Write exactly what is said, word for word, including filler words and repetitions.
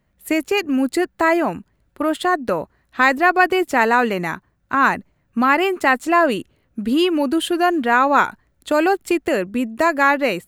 ᱥᱮᱪᱮᱫ ᱢᱩᱪᱟᱹᱫ ᱛᱟᱭᱚᱢ ᱯᱨᱚᱥᱟᱫᱽ ᱫᱚ ᱦᱟᱭᱫᱨᱟᱵᱟᱫᱽ ᱮ ᱪᱟᱞᱟᱣ ᱞᱮᱱᱟ ᱟᱨ ᱢᱟᱨᱮᱱ ᱪᱟᱪᱞᱟᱣᱤᱡ ᱵᱷᱤ ᱢᱚᱫᱷᱩᱥᱩᱫᱷᱚᱱ ᱨᱟᱣ ᱟᱜ ᱪᱚᱞᱚᱛ ᱪᱤᱛᱟᱹᱨ ᱵᱤᱫᱽᱫᱟᱹᱜᱟᱲ ᱨᱮᱭ